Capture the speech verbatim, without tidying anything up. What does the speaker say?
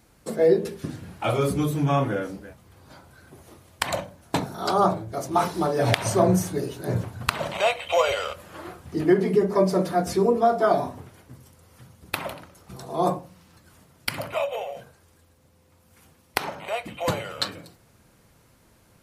Fällt. Also es ist nur zum Warmwerden. Ja, das macht man ja auch sonst nicht. Ne? Next player. Die nötige Konzentration war da. Ja.